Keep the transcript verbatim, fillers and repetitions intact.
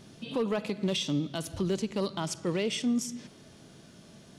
equal recognition as political aspirations